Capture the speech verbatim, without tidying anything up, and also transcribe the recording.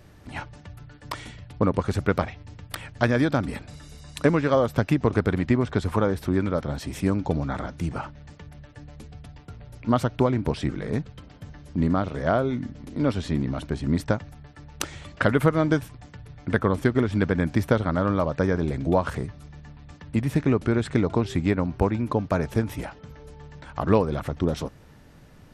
Bueno, pues que se prepare. Añadió también: hemos llegado hasta aquí porque permitimos que se fuera destruyendo la transición como narrativa. Más actual imposible, ¿eh? Ni más real, y no sé si ni más pesimista. Javier Fernández reconoció que los independentistas ganaron la batalla del lenguaje y dice que lo peor es que lo consiguieron por incomparecencia. Habló de la fractura social.